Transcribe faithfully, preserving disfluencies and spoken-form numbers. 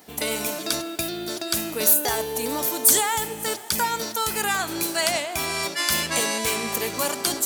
Quest'attimo fuggente è tanto grande, e mentre guardo